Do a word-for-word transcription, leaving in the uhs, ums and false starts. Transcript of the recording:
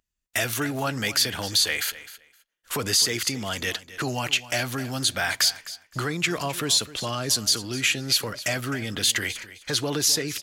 Everyone makes it home safe. For the safety-minded who watch everyone's backs, Grainger offers supplies and solutions for every industry, as well as safe,